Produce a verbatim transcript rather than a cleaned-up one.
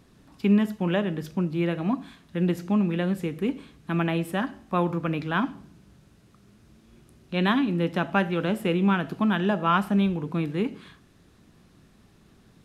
சின்ன ஸ்பூனில் ரெண்டு ஸ்பூன் ஜீரகமும் ரெண்டு ஸ்பூன் மிளகும் சேர்த்து நம்ம நைஸாக பவுட்ரு பண்ணிக்கலாம். ஏன்னா இந்த சப்பாத்தியோட செரிமானத்துக்கும் நல்ல வாசனையும் கொடுக்கும் இது.